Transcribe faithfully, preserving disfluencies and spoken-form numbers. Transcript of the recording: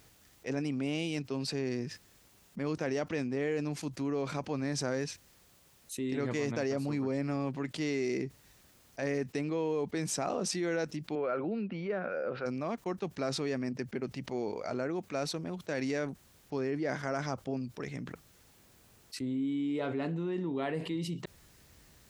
el anime y entonces me gustaría aprender en un futuro japonés, ¿sabes? Sí, creo que estaría muy super bueno porque eh, tengo pensado así, ¿verdad? Tipo, algún día, o sea, no a corto plazo obviamente, pero tipo a largo plazo me gustaría poder viajar a Japón, por ejemplo. Sí, hablando de lugares que visitar,